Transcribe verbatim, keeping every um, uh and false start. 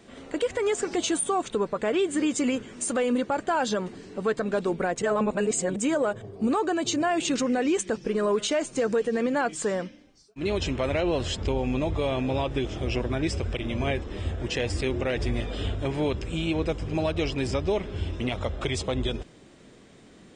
Каких-то несколько часов, чтобы покорить зрителей своим репортажем. В этом году братья ломали дело. Много начинающих журналистов приняло участие в этой номинации. Мне очень понравилось, что много молодых журналистов принимает участие в «Братине». Вот. И вот этот молодежный задор меня как корреспондент